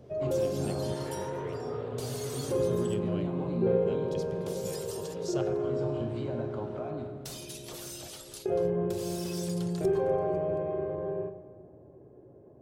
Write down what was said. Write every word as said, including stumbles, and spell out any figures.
It's actually really annoying, um, just because of the cost of sacrifice.